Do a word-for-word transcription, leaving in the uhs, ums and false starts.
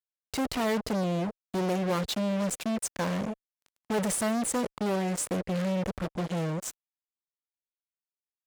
Too tired to move, he lay watching the western sky, where the sun set gloriously behind the purple hills.